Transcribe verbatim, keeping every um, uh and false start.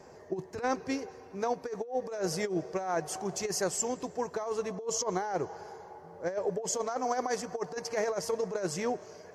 O Trump não pegou o Brasil para discutir esse assunto por causa de Bolsonaro. É, o Bolsonaro não é mais importante que a relação do Brasil